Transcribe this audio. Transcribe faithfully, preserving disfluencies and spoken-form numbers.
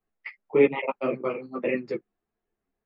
Kuliner yang paling paling modern Jog